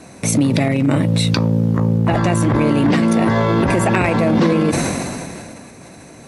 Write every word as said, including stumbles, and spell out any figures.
me very much. That doesn't really matter, because I don't really